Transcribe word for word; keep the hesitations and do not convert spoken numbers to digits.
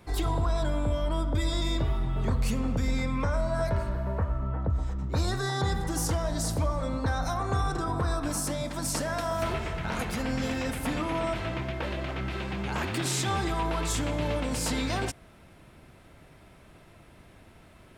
Show you what you wanna see.